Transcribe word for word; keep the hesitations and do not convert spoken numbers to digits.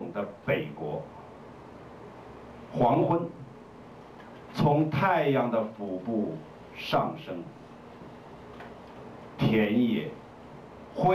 的北国。黄昏，从太阳的腹部上升，田野。